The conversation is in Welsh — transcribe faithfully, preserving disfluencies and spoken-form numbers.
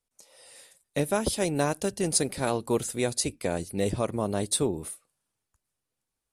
Efallai nad ydynt yn cael gwrthfiotigau neu hormonau twf.